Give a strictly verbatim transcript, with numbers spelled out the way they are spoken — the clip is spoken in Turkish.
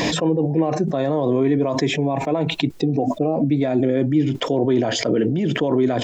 Sonunda bugün artık dayanamadım. Öyle bir ateşim var falan ki gittim doktora, bir geldim eve bir torba ilaçla, böyle bir torba ilaç